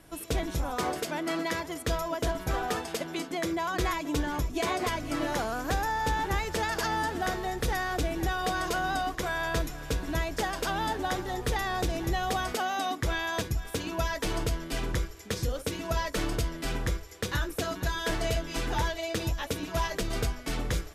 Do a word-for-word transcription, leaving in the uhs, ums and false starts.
Control, running out, just go with the flow. If you didn't know, now you know. Yeah, now you know. Niger or London town, they know I hold ground. Niger or London town, they know I hold ground. See what you, you sure see what you. I'm so gone, they be calling me. I see what you.